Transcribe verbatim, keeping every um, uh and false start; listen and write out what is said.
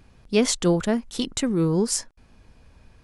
Yes, daughter, keep to rules.